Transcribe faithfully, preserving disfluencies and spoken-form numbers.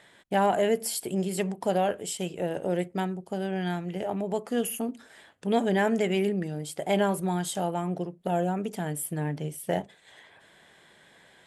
Ya evet işte İngilizce bu kadar şey e, öğretmen bu kadar önemli ama bakıyorsun buna önem de verilmiyor işte en az maaşı alan gruplardan bir tanesi neredeyse.